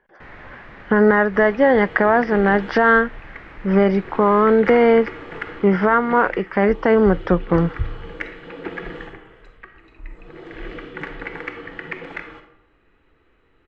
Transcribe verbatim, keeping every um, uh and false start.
Ronaldo yagiranye akabazo na Jan Vertonghen bivamo ikarita y'umutuku.